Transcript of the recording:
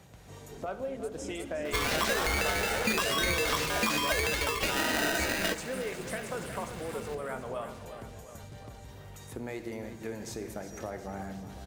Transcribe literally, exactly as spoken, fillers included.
So I believe that the C F A, it's really, it transfers across borders all around the world. For me, doing, doing the C F A program,